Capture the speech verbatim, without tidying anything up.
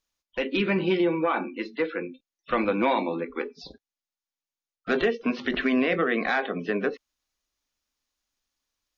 that even helium one is different from the normal liquids. The distance between neighboring atoms in this